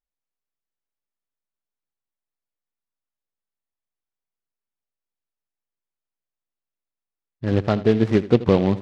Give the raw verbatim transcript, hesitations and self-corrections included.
En Elefante del Desierto podemos